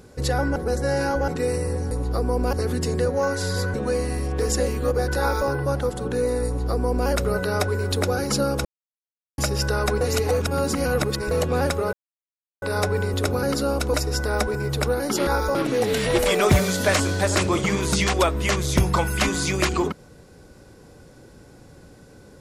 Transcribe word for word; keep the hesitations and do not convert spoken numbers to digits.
I'm my best day, I want day. I'm on my everything they was the way. They say you go better, but what of today? I'm on my brother, we need to wise up. Sister, we need to have mercy, everything. My brother, we need to wise up. Sister, we need to rise up. If you know use person, person go use you, abuse you, confuse you, ego.